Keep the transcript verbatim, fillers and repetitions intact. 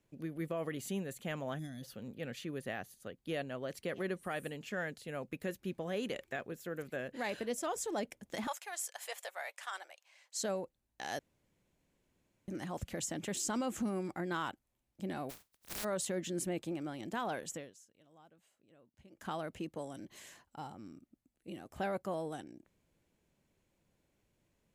We, we've already seen this. Kamala Harris, when, you know, she was asked, it's like, yeah, no, let's get yes. rid of private insurance, you know, because people hate it. That was sort of the... Right. But it's also like the healthcare is a fifth of our economy. So uh, in the healthcare center, some of whom are not, you know, neurosurgeons making a million dollars. There's you know, a lot of, you know, pink collar people and, um, you know, clerical and